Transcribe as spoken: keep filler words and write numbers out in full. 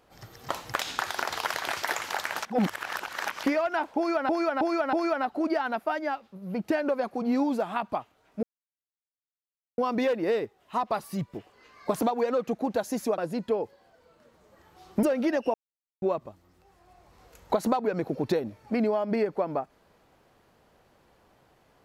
Kiona huyu ana huyu ana huyu ana huyu anakuja anafanya vitendo vya kujiuza hapa, mwambieni eh, hey, hapa sipo, kwa sababu yanayotukuta sisi wazito mzo wengine kwa hapa kwa sababu ya Mikokoteni. Mimi niwaambie kwamba